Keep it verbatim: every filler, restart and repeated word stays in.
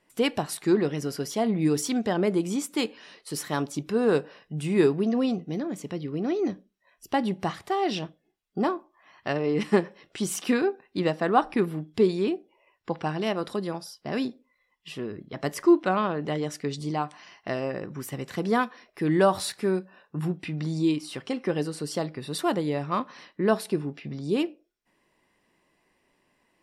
parce que le réseau social, lui aussi, me permet d'exister. Ce serait un petit peu euh, du euh, win-win. Mais non, mais c'est pas du win-win. C'est pas du partage. Non. Euh, puisque il va falloir que vous payiez pour parler à votre audience. Bah oui. Il n'y a pas de scoop hein, derrière ce que je dis là. Euh, vous savez très bien que lorsque vous publiez sur quelque réseau social que ce soit d'ailleurs, hein, lorsque vous publiez,